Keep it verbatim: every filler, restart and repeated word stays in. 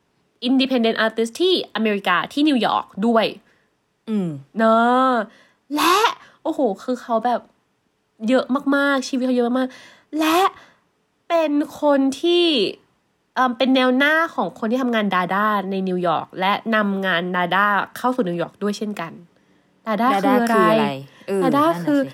independent artist ที่อเมริกาที่นิวยอร์กด้วยอืมเนอะและโอ้โหคือเขาแบบเยอะมากๆชีวิตเขาเยอะมากๆและเป็นคนที่เอ่อเป็นแนวหน้าของคนที่ทำงานดาด้าในนิวยอร์กและนำงานดาด้าเข้าสู่นิวยอร์กด้วยเช่นกันดาด้าคืออะไรดาด้าคือ